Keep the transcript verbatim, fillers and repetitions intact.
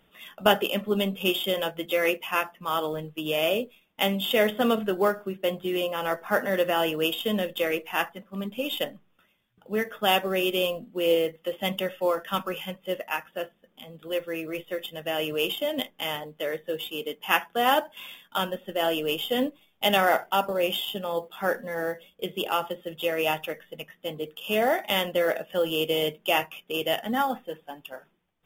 about the implementation of the Jerry Pact model in V A and share some of the work we've been doing on our partnered evaluation of Jerry Pact implementation. We're collaborating with the Center for Comprehensive Access and Delivery Research and Evaluation and their associated PACT Lab on this evaluation. And our operational partner is the Office of Geriatrics and Extended Care and their affiliated G A C Data Analysis Center.